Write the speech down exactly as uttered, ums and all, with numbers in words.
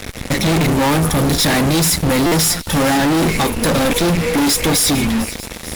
It evolved from the Chinese Meles thorali of the early Pleistocene.